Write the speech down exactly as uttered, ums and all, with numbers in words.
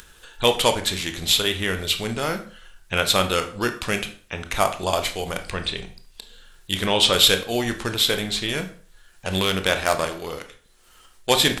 Help topics, as you can see here in this window, and it's under Rip Print and Cut Large Format Printing. You can also set all your printer settings here and learn about how they work. What's important